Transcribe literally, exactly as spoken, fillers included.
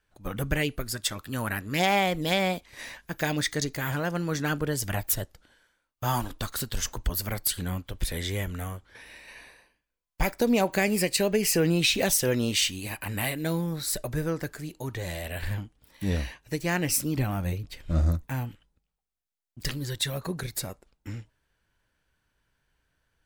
Byl dobrý, pak začal kňourat, mé, mé, a kámoška říká, hele, on možná bude zvracet. A no tak se trošku pozvrací, no, to přežijem, no. Pak to mňaukání začalo být silnější a silnější a najednou se objevil takový odér. Yeah. A teď já nesnídala, viď. Aha. A tak mi začalo jako grcat.